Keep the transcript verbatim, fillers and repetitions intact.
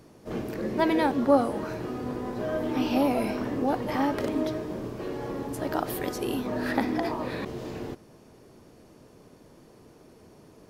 Let me know. Whoa. My hair. What happened? It's like all frizzy.